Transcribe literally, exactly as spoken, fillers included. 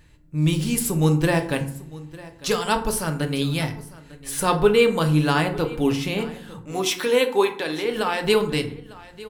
मिगी समुंदरै कन्नै जाना पसंद नेईं ऐ। सभनें महिलाएं ते पुरशें मुश्कलें कोई टल्ले लाए दे होंदे न।